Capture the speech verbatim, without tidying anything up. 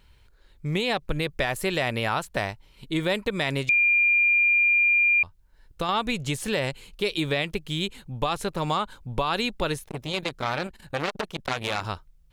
में अपने पैसे लैने आस्तै इवेंट मैनेजर कोल गेआ तां बी जिसलै के इवेंट गी बस्स थमां बाह्‌री परिस्थितियें दे कारण रद्द कीता गेआ हा।